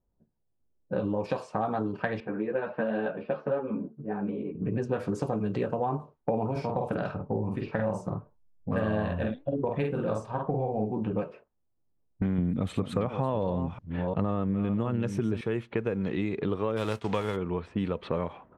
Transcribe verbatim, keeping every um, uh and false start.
لو شخص عمل حاجة شريرة فالشخص ده م- يعني بالنسبة للفلسفة المادية طبعا هو ملوش عقاب في الآخرة، هو مفيش حاجة أصلا. آه، آه، الوحيد اللي يستحقه هو موجود دلوقتي. امم اصل بصراحة انا من النوع الناس اللي شايف كده ان ايه الغاية لا تبرر الوسيلة بصراحة.